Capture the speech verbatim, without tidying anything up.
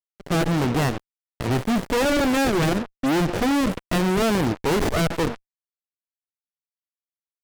pattern again. And if you fail in that one, you improve and learn based off of